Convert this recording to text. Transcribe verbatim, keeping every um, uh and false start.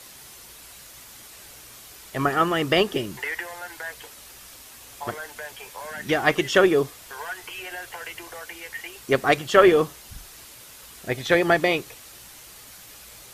In my online banking. Do you do online banking? Online my, banking, alright. Yeah, I can show you. Run D L L thirty-two dot E X E. Yep, I can show you. I can show you my bank.